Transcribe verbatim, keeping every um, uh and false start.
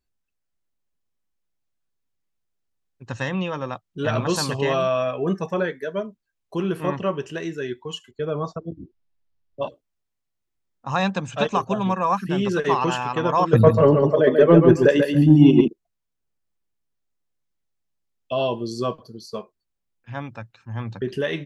انت فاهمني ولا لا؟ لا، يعني مثلا بص، هو مكان. وانت طالع الجبل كل مم. فترة بتلاقي زي كشك كده مثلا. اه، اه، انت مش بتطلع ايوه كله فاهمك. مره واحده، انت في زي بتطلع على كشك على كده كل مراحل فترة وانت طالع الجبل بتلاقي فيه. اه بالظبط بالظبط. فهمتك فهمتك. بتلاقي